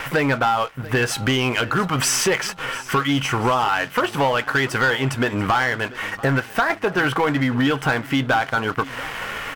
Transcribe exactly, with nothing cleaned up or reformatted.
thing about this being a group of six for each ride. First of all, it creates a very intimate environment, and the fact that there's going to be real-time feedback on your